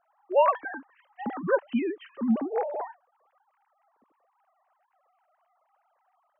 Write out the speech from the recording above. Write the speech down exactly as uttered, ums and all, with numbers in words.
water and a refuge from the war.